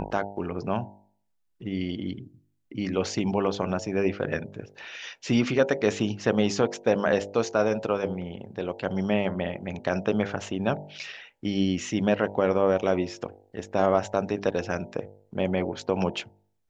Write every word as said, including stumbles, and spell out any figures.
tentáculos, ¿no? Y, y los símbolos son así de diferentes. Sí, fíjate que sí, se me hizo extrema. Esto está dentro de mi, de lo que a mí me, me, me encanta y me fascina. Y sí me recuerdo haberla visto. Está bastante interesante. Me, me gustó mucho.